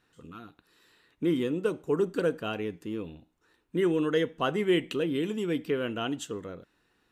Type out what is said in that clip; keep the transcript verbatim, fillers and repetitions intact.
சொன்னால், நீ எந்த கொடுக்கிற காரியத்தையும் நீ உன்னுடைய பதிவேட்டில் எழுதி வைக்க வேண்டான்னு சொல்கிறாரு.